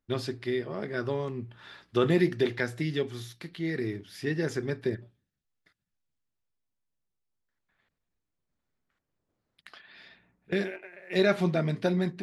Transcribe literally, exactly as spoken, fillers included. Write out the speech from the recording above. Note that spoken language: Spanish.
no sé qué, oiga, don, don Eric del Castillo, pues, ¿qué quiere? Si ella se mete. Eh, Era fundamentalmente